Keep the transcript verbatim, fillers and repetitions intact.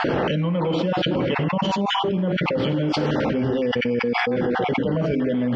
en un negociario, porque no solo tiene aplicaciones, eh, ¿cómo se llama?